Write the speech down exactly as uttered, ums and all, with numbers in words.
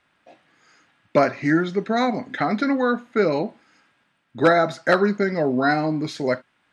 But here's the problem. Content-aware fill grabs everything around the select